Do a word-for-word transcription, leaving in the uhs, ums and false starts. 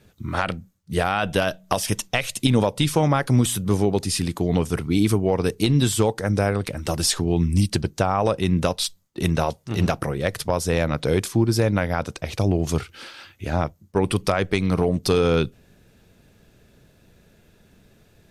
Maar ja, de, als je het echt innovatief wou maken, moest het bijvoorbeeld die siliconen verweven worden in de sok en dergelijke. En dat is gewoon niet te betalen in dat, in dat, mm. in dat project wat zij aan het uitvoeren zijn. Dan gaat het echt al over ja, prototyping rond de